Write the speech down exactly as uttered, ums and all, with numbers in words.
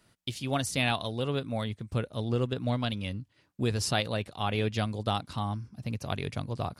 if you want to stand out a little bit more, you can put a little bit more money in with a site like audio jungle dot com. I think it's audio jungle dot